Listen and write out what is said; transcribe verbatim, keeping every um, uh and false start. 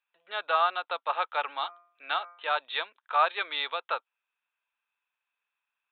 ಯಜ್ಞದಾನತಪಃ ಕರ್ಮ ನ ತ್ಯಾಜ್ಯಂ ಕಾರ್ಯಮೇವ ತತ್.